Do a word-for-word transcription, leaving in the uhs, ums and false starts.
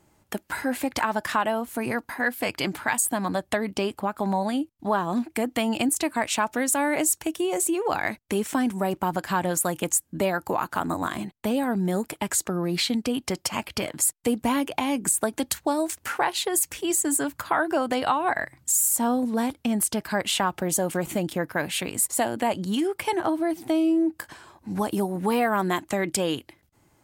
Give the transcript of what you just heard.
The perfect avocado for your perfect impress them on the third date guacamole? Well, good thing Instacart shoppers are as picky as you are. They find ripe avocados like it's their guac on the line. They are milk expiration date detectives. They bag eggs like the twelve precious pieces of cargo they are. So let Instacart shoppers overthink your groceries so that you can overthink what you'll wear on that third date.